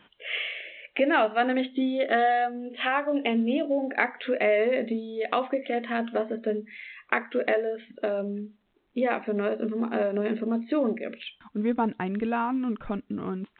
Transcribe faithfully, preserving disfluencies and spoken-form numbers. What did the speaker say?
Genau, es war nämlich die ähm, Tagung Ernährung aktuell, die aufgeklärt hat, was es denn aktuelles ähm, ja, für neues Informa- äh, neue Informationen gibt. Und wir waren eingeladen und konnten uns